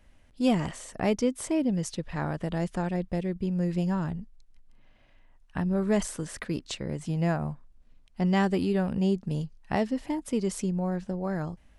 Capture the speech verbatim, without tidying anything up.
Yes, I did say to Mister Power that I thought I'd better be moving on. I'm a restless creature, as you know, and now that you don't need me, I have a fancy to see more of the world.